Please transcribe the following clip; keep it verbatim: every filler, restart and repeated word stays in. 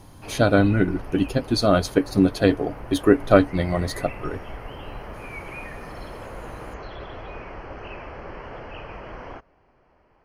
Shadow moved, but he kept his eyes fixed on the table, his grip tightening on his cutlery.